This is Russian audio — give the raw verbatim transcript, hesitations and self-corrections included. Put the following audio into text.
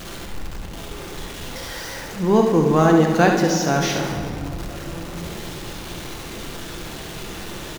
Вова, Ваня, Катя, Саша.